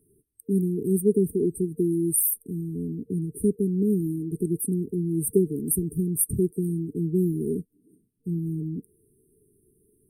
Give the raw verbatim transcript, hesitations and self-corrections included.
you know, as we go through each of these, um, you know, keep in mind that it's not always giving, sometimes taking away, um,